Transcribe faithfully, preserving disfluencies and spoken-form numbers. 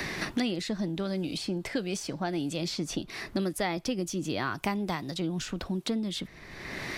那也是很多的女性特别喜欢的一件事情。那么在这个季节啊，肝胆的这种疏通真的是